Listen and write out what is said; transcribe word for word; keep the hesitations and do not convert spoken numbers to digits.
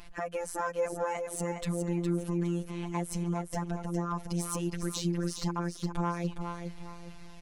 I guess I'll get wet, said Toby ruefully, as he looked up at the lofty seat which he was to occupy.